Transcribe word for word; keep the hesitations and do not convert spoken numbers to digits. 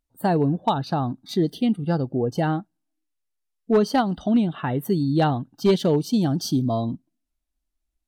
在文化上是天主教的国家。我像同龄孩子一样接受信仰启蒙。